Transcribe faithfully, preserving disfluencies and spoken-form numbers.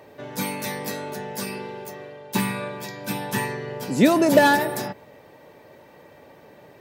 You'll be back.